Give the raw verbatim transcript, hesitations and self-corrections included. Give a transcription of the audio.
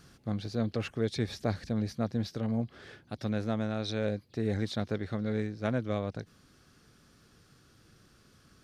Mám přece jenom trošku větší vztah k těm listnatým stromům a to neznamená, že ty jehličnaté bychom měli zanedbávat. Tak